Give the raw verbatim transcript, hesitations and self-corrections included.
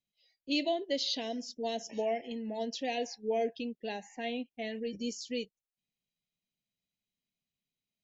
Yvon Deschamps was born in Montreal's working-class Saint-Henri district.